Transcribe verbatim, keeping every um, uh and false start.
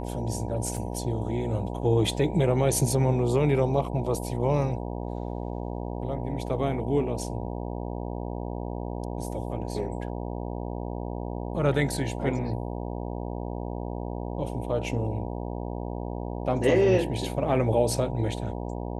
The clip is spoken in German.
von diesen ganzen Theorien und Co. Ich denke mir da meistens immer nur, sollen die doch machen, was die wollen, solange die mich dabei in Ruhe lassen. Ist doch alles gut. Oder denkst du, ich bin auf dem falschen Dampfer, wenn ich Nee, mich von allem raushalten möchte?